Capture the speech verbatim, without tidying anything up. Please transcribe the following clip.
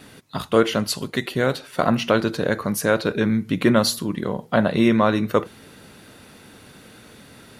Nach Deutschland zurückgekehrt, veranstaltete er Konzerte im "Beginner Studio", einer ehemaligen Fabrik.